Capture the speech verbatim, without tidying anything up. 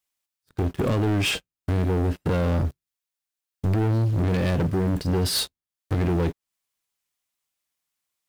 Let's go to others. I'm gonna go with uh, broom. We're gonna add a broom to this. We're gonna do like